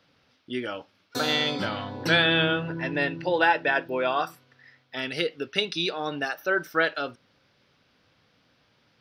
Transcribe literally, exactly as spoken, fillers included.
you go bang, dong, dong, and then pull that bad boy off and hit the pinky on that third fret of